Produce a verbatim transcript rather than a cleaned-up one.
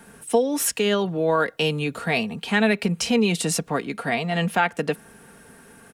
full-scale war in Ukraine. And Canada continues to support Ukraine. And in fact, the